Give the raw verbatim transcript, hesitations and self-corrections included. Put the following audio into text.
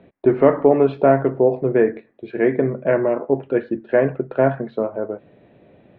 De vakbonden staken volgende week, dus reken er maar op dat je trein vertraging zal hebben.